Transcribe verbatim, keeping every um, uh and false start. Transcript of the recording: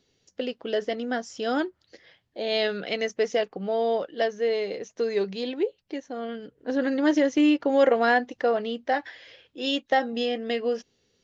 películas de animación, em, en especial como las de Estudio Gilby, que son, es una animación así como romántica, bonita, y también me gusta.